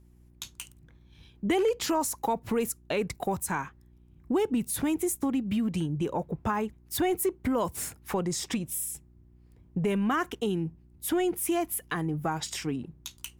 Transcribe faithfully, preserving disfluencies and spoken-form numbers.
Daily Trust corporate headquarters wey be twenty-story building dey occupy twenty plots for the streets. Dem mark im twentieth anniversary.